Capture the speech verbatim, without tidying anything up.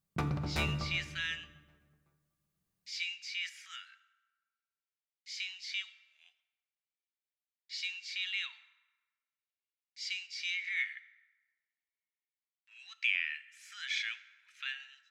星期三、星期四、星期五、星期六、星期日，五点四十五分。